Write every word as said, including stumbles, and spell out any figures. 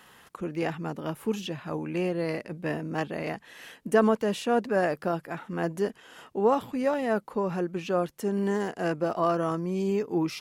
کردی احمد غفور جهولیر به مره دمات شاد به کاک احمد و خویای که هل بجارتن به آرامی و